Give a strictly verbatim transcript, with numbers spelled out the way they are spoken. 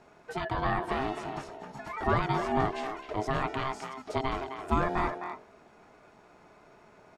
tickle our fancies quite as much as our guest today, former